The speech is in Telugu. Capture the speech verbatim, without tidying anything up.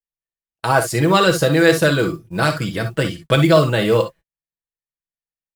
ఆ సినిమాలో సన్నివేశాలు నాకు ఎంత ఇబ్బందిగా ఉన్నాయో.